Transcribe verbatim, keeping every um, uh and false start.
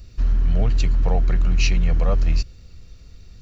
мультик про приключения брата и сестры.